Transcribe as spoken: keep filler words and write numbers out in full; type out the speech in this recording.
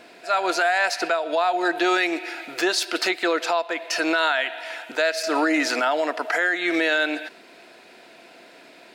As I was asked about why we're doing this particular topic tonight, that's the reason. I want to prepare you men